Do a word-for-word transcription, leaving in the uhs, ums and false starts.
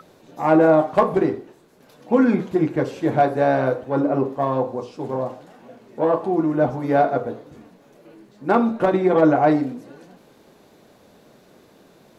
على قبره كل تلك الشهادات والألقاب والشهرة، وأقول له: يا أبت، نم قرير العين،